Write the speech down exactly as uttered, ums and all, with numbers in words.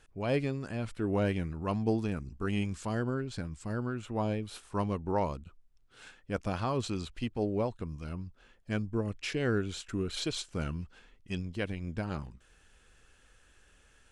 Wagon after wagon rumbled in, bringing farmers and farmers' wives from abroad. At the houses people welcomed them and brought chairs to assist them in getting down.